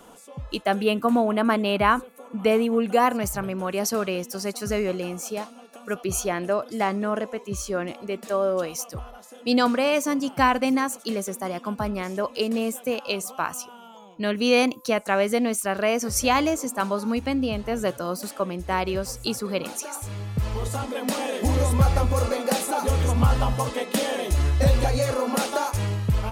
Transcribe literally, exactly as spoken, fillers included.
y también como una manera de divulgar nuestra memoria sobre estos hechos de violencia, propiciando la no repetición de todo esto. Mi nombre es Angie Cárdenas y les estaré acompañando en este espacio. No olviden que a través de nuestras redes sociales estamos muy pendientes de todos sus comentarios y sugerencias. Por sangre muere, unos matan por venganza y otros matan porque quieren. El que a hierro mata